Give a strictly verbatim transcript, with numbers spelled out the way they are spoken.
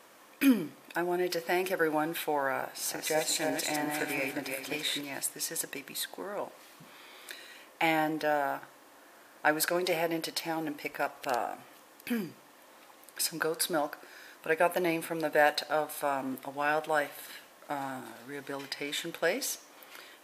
I wanted to thank everyone for uh, suggestions suggestion and for the identification. Yes, this is a baby squirrel. And uh, I was going to head into town and pick up uh, some goat's milk, but I got the name from the vet of um, a wildlife uh, rehabilitation place.